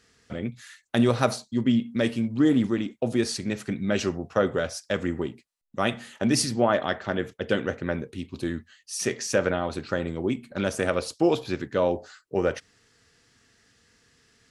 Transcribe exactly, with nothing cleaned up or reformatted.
and you'll have you'll be making really, really obvious, significant, measurable progress every week, right? And this is why I kind of I don't recommend that people do six, seven hours of training a week unless they have a sport-specific goal or they're